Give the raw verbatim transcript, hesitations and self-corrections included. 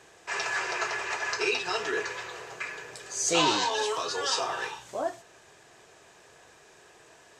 eight hundred. C. Oh, this puzzle, sorry. What?